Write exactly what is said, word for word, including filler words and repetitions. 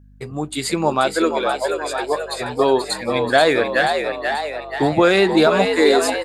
es muchísimo más de lo que le hace siendo, siendo InDriver, ¿ya? Tú puedes, digamos que